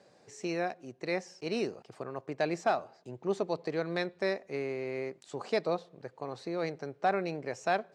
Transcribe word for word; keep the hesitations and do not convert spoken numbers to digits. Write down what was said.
SIDA y tres heridos que fueron hospitalizados. Incluso posteriormente eh, sujetos desconocidos intentaron ingresar